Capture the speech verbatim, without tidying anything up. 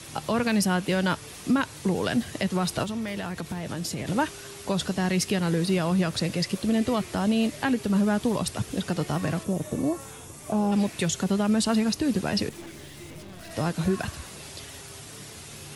organisaationa mä luulen, että vastaus on meille aika päivänselvä, koska tämä riskianalyysi ja ohjaukseen keskittyminen tuottaa niin älyttömän hyvää tulosta, jos katsotaan verokertymää. Uh, mutta jos katsotaan myös asiakastyytyväisyyttä, on aika hyvät.